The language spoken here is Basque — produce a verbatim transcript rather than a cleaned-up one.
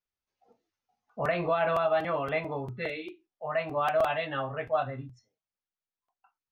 Oraingo aroa baino lehengo urteei oraingo aroaren aurrekoa deritze.